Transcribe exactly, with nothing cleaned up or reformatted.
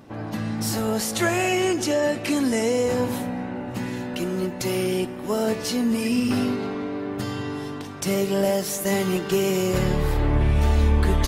So a stranger can live. Can you take what you need? Take less than you give.